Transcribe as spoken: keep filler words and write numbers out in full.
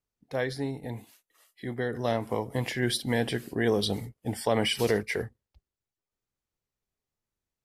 Disney and Hubert Lampo introduced magic realism in Flemish literature.